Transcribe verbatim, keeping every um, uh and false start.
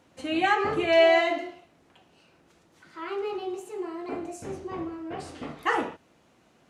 two young kid. Hi, my name is Simone and this is my mom, Roshi. Hi.